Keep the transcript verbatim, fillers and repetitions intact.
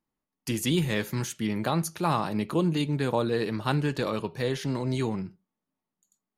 Die Seehäfen spielen ganz klar eine grundlegende Rolle im Handel der Europäischen Union.